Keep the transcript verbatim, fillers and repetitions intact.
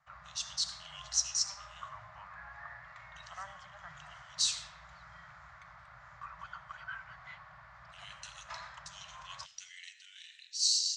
Et je pense que New York, ça sert à rien. 사람 집은 안 돼. 그렇지.